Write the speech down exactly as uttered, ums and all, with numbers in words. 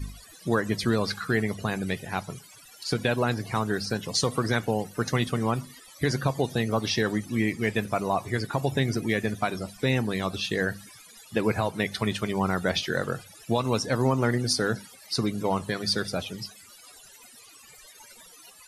where it gets real is creating a plan to make it happen. So deadlines and calendar are essential. So for example, for twenty twenty-one, here's a couple of things I'll just share. We, we, we identified a lot, but here's a couple of things that we identified as a family I'll just share that would help make twenty twenty-one our best year ever. One was everyone learning to surf so we can go on family surf sessions.